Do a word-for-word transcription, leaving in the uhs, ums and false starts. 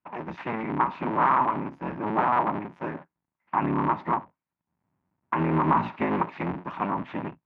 איזושהי משהו וואו, אני עושה איזה וואו, אני עושה... אני ממש לא. אני ממש כן מגשים את החלום שלי.